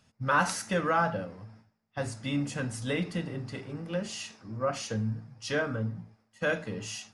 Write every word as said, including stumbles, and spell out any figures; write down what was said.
Mascherado has been translated into English, Russian, German, Turkish